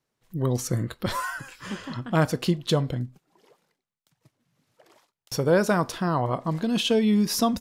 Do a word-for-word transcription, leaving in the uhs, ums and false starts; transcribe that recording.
will sink, but I have to keep jumping. So there's our tower. I'm going to show you something